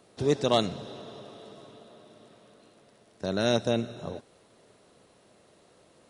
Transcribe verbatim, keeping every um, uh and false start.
وترا ثلاثا أو